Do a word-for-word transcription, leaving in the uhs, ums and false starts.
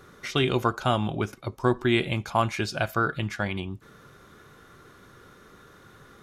partially overcome with appropriate and conscious effort and training.